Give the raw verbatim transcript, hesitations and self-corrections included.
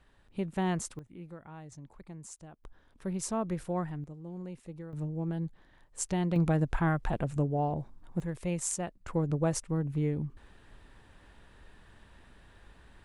He advanced with eager eyes and quickened step, for he saw before him the lonely figure of a woman standing by the parapet of the wall, with her face set toward the westward view.